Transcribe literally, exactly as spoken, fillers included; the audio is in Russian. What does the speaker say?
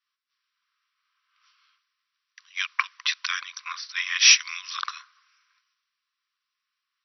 ютуб Титаник. Настоящая музыка.